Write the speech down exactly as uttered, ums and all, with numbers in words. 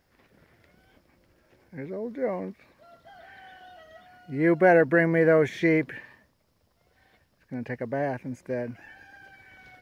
There's old Jones. You better bring me those sheep. He's going to take a bath instead.